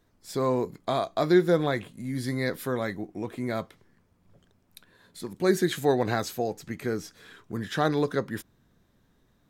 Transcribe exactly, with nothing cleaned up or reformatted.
So uh, other than like using it for like looking up, so the PlayStation four one has faults because when you're trying to look up your